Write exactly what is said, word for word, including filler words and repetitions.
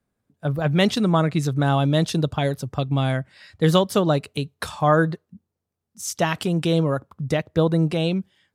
I've, I've mentioned the Monarchies of Mao. I mentioned the Pirates of Pugmire. There's also like a card stacking game or a deck building game